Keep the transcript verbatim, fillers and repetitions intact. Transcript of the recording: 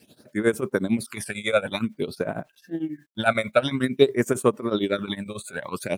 A partir de eso tenemos que seguir adelante, o sea, Sí. lamentablemente esa es otra realidad de la industria, o sea,